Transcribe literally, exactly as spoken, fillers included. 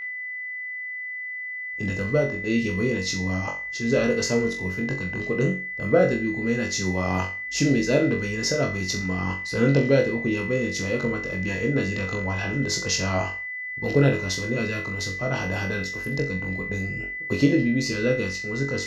Inda tambaya ta ɗaya yake bayyana cewa shin za a riƙa samun tsofaffin takardun kuɗin? Tambaya ta biyu kuma yana cewa shin mai tsarin da bai yi nasara bai cimma? Sannan tambaya ta uku ya bayyana cewa ya kamata a biya 'yan Najeriya kan wahalhalun da suka sha. Bankuna da kasuwanni a jihar Kano sun fara hada-hadar tsofaffin takardun kuɗin. Wakilin B B C ya zagaya cikin wasu kasuwanni